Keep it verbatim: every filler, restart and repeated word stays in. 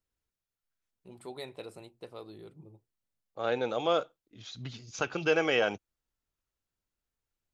Oğlum çok enteresan, ilk defa duyuyorum bunu. Aynen ama bir- sakın deneme yani.